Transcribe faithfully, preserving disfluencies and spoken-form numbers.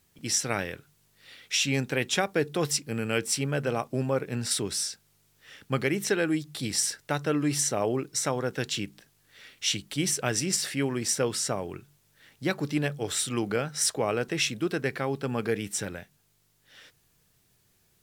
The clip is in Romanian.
Israel, și întrecea pe toți în înălțime de la umăr în sus. Măgărițele lui Chis, tatăl lui Saul, s-au rătăcit și Chis a zis fiului său Saul: ia cu tine o slugă, scoală-te și du-te de caută măgărițele.